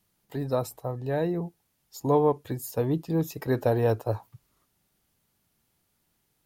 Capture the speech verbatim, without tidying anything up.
Предоставляю слово представителю Секретариата.